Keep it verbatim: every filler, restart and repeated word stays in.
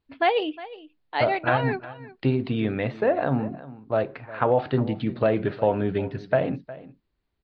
play. I Uh, don't know. and do do you miss it? And like, how often did you play before moving to Spain?